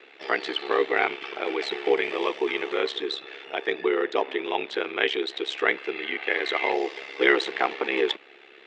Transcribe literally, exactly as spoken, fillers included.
Apprentice program. Uh, we're supporting the local universities. I think we're adopting long-term measures to strengthen the U K as a whole. We're as a company as